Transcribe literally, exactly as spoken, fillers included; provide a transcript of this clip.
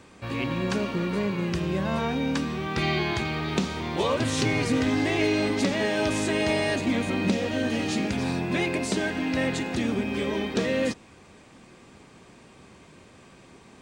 And you look her in the eye. What if she's an angel sent here from heaven, and she's making certain that you're doing your best?